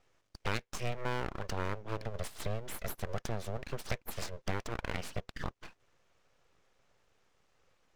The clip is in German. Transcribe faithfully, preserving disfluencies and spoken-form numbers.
Begleitthema und Rahmenhandlung des Films ist der Mutter-Sohn-Konflikt zwischen Bertha Eichlet-Kapp.